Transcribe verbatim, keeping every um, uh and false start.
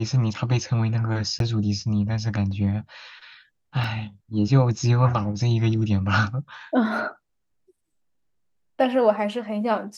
迪士尼它被称为那个始祖迪士尼，但是感觉，唉，也就只有老这一个优点吧。但是我还是很想